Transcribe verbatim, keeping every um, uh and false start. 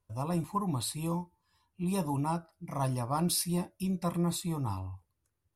de la informació li ha donat rellevància internacional.